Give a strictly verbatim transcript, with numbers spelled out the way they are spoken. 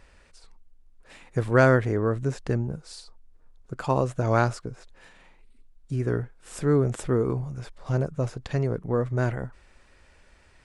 If rarity were of this dimness, the cause thou askest, either through and through this planet thus attenuate were of matter,